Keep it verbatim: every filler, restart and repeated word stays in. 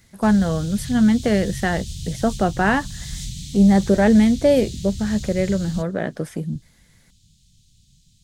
Cuando no solamente, o sea, sos papá y naturalmente vos vas a querer lo mejor para tus hijos.